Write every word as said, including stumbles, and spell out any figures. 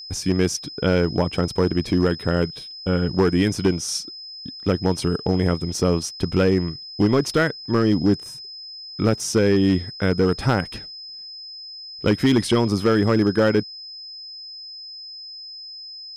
so you missed uh, what transpired to be two red card uh, worthy incidents. Like Munster only have themselves to blame. We might start, Murray, with, let's say, uh, their attack. Like, Felix Jones is very highly regarded.